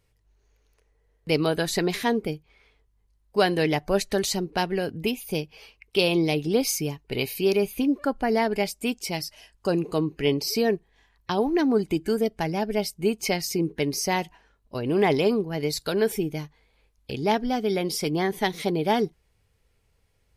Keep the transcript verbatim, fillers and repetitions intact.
De modo semejante, cuando el apóstol San Pablo dice que en la Iglesia prefiere cinco palabras dichas con comprensión a una multitud de palabras dichas sin pensar o en una lengua desconocida, él habla de la enseñanza en general,